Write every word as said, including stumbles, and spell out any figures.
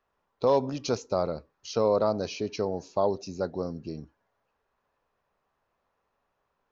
To oblicze stare, przeorane siecią fałd i zagłębień.